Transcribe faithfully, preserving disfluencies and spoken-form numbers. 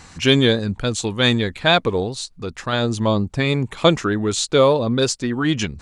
Virginia and Pennsylvania capitals, the Transmontane country was still a misty region.